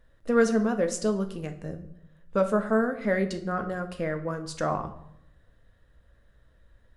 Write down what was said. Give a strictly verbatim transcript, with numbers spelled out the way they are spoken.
There was her mother still looking at them, but for her Harry did not now care one straw.